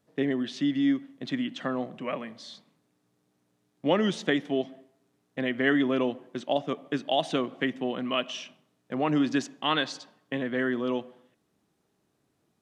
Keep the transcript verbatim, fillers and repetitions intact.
they may receive you into the eternal dwellings. One who is faithful in a very little is also, is also faithful in much, and one who is dishonest in a very little